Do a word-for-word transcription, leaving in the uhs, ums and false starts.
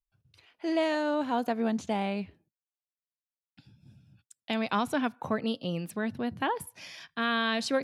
Hello, how's everyone today? And we also have Courtney Ainsworth with us. Uh, she works